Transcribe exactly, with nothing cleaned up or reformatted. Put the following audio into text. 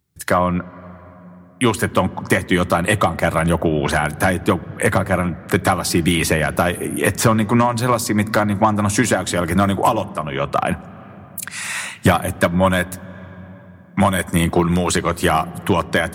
mitkä on just, että on tehty jotain ekan kerran joku uusi ääni, tai jo, ekan kerran tällaisia biisejä, tai että se on, niin kuin, ne on sellaisia, mitkä on niin kuin antanut sysäyksen jälkeen, ne on niin kuin aloittanut jotain. Ja että monet, monet niin kuin muusikot ja tuottajat